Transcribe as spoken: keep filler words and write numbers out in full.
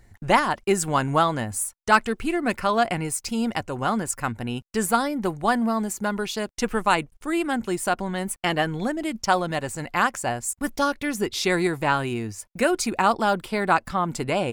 That is One Wellness. Doctor Peter McCullough and his team at The Wellness Company designed the One Wellness membership to provide free monthly supplements and unlimited telemedicine access with doctors that share your values. Go to Out Loud Care dot com today